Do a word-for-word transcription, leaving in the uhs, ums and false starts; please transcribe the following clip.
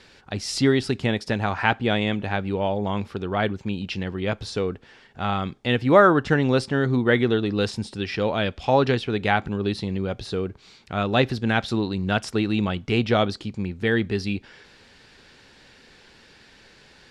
I seriously can't extend how happy I am to have you all along for the ride with me each and every episode. Um, and if you are a returning listener who regularly listens to the show, I apologize for the gap in releasing a new episode. Uh, life has been absolutely nuts lately. My day job is keeping me very busy.